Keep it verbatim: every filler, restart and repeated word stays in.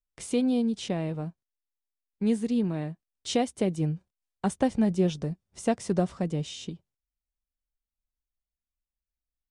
Ксения Нечаева. Незримая. Часть один. Оставь надежды, всяк сюда входящий.